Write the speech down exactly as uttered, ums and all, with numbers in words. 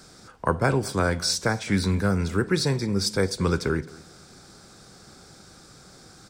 are battle flags, statues and guns representing the state's military.